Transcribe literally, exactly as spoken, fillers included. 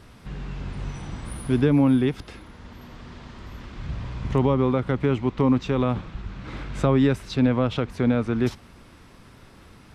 Vedem un lift. Probabil dacă apeși butonul acela sau ies cineva și acționează lift.